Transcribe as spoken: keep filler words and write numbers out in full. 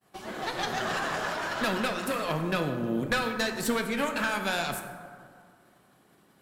No, no, oh, no, no. So if you don't have a...